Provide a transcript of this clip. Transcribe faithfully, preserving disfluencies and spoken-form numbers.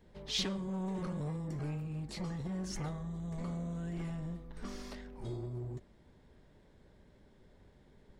що робить не знає.